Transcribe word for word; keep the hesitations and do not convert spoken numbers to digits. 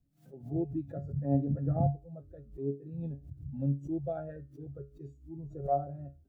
तो वो भी कर सकते हैं। ये पंजाब हुकूमत का एक बेहतरीन मंसूबा है। जो बच्चे स्कूलों से बाहर हैं